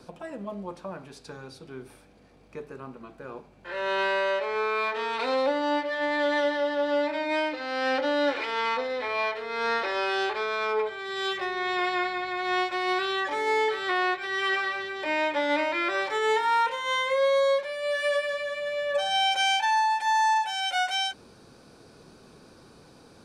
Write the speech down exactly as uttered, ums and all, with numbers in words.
I'll play them one more time just to sort of get that under my belt.